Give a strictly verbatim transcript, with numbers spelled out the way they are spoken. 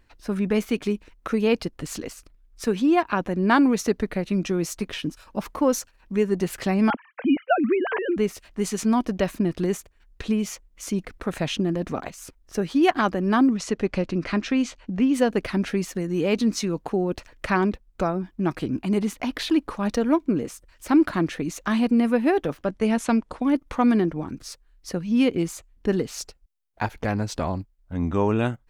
So we basically created this list. So here are the non-reciprocating jurisdictions. Of course, with a disclaimer, this, this is not a definite list. Please seek professional advice. So here are the non-reciprocating countries. These are the countries where the agency or court can't go knocking. And it is actually quite a long list. Some countries I had never heard of, but there are some quite prominent ones. So here is the list. Afghanistan, Angola,